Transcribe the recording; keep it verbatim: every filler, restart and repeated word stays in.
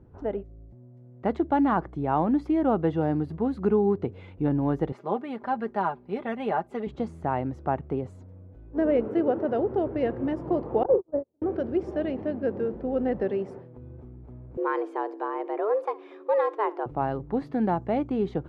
Taču panākt jaunus ierobežojumus būs grūti, jo nozares lobija kabatā ir arī atsevišķas Saeimas partijas. Nevajag dzīvot tādā utopijā, ka mēs kaut ko aizliekam, nu tad viss arī tagad to nedarīs. Mani sauc Baiba Runce un atvērto failu pusstundā pētīšu,